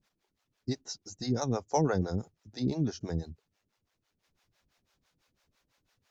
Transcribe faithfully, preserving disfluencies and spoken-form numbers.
It's the other foreigner, the Englishman.